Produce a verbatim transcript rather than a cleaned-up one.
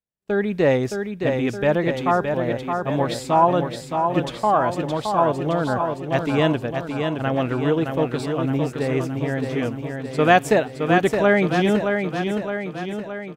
thirty days, thirty days, and be a better guitar player, a more solid guitarist, a more solid learner at the end of it. At the end, and I wanted to really focus on these days here in June. So that's it. So that's declaring June.